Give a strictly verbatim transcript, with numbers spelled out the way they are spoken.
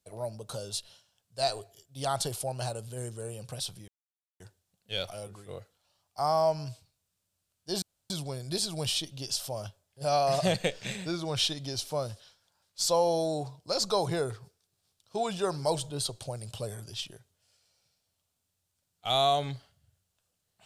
room because that D'Onta Foreman had a very, very impressive year. Yeah, I agree. For sure. Um, this is when this is when shit gets fun. Uh, this is when shit gets fun. So let's go here. Who is your most disappointing player this year? Um,